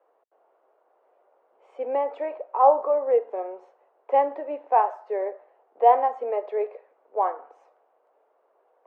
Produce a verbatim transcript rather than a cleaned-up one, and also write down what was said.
Symmetric algorithms tend to be faster than asymmetric ones.